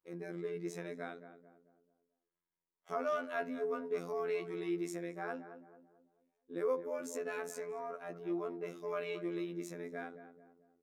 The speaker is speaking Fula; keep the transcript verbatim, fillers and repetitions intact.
e nder leydi Sénégal. Holon adi wonde hoorejo leydi Sénégal? Léopold Sédar Senghor adi wonde hoorejo leydi Sénégal.